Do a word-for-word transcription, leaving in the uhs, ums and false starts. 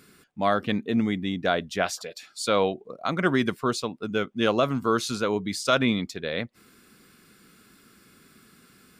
Mark, and, and we need to digest it. So I'm going to read the first, the, the eleven verses that we'll be studying today.